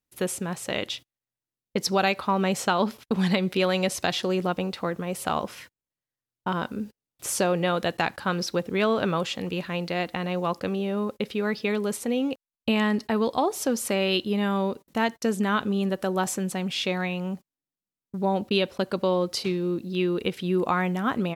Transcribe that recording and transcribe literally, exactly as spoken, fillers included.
this message. It's what I call myself when I'm feeling especially loving toward myself. Um, so know that that comes with real emotion behind it. And I welcome you if you are here listening. And I will also say, you know, that does not mean that the lessons I'm sharing won't be applicable to you if you are not married.